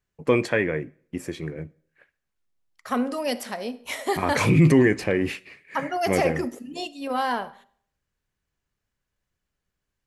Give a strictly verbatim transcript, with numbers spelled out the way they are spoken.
어떤 차이가 있- 있으신가요? 감동의 차이? 아, 감동의 차이. 감동의 차이, 그 맞아요. 분위기와